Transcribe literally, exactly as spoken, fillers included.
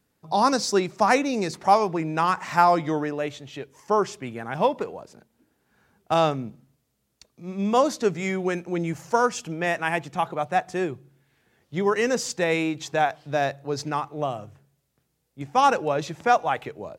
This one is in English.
Honestly, fighting is probably not how your relationship first began. I hope it wasn't. Um, most of you, when, when you first met, and I had you talk about that too, you were in a stage that, that was not love. You thought it was, you felt like it was.